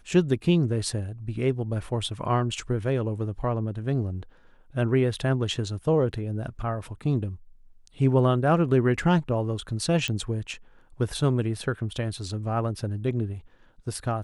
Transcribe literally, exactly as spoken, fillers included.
Should the king, they said, be able by force of arms to prevail over the Parliament of England, and re-establish his authority in that powerful kingdom, he will undoubtedly retract all those concessions which, with so many circumstances of violence and indignity, the Scots